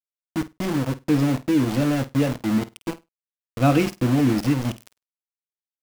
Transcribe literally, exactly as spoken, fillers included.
Les disciplines représentées aux Olympiades des métiers varient selon les éditions.